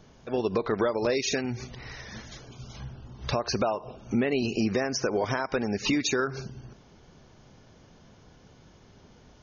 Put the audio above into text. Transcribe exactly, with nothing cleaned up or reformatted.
The book of Revelation talks about many events that will happen in the future.